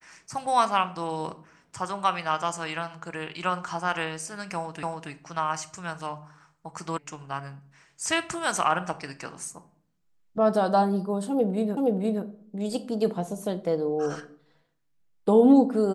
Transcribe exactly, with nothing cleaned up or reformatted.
성공한 사람도 자존감이 낮아서 이런 글을, 이런 가사를 쓰는 경우도, 경우도 있구나 싶으면서 어, 그 노래 좀 나는 슬프면서 아름답게 느껴졌어. 맞아. 난 이거 처음에 뮤, 처음에 뮤, 뮤직비디오 봤었을 때도 너무 그